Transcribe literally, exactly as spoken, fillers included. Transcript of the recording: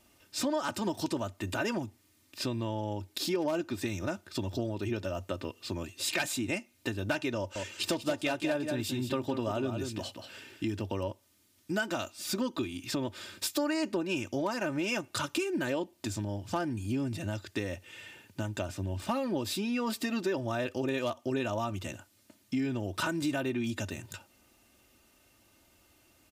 その後の言葉って誰もその気を悪くせんよな。その河本広太があったと、そのしかしね、だけど一つだけ諦めずに信じ取ることがあるんですというところ、なんかすごくいい。そのストレートにお前ら迷惑かけんなよってそのファンに言うんじゃなくて、なんかそのファンを信用してるぜお前俺は俺らはみたいないうのを感じられる言い方やんか。